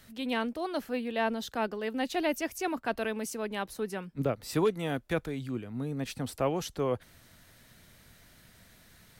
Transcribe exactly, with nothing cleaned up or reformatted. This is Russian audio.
Евгений Антонов и Юлиана Шкагала. И вначале о тех темах, которые мы сегодня обсудим. Да, сегодня пятое июля. Мы начнем с того, что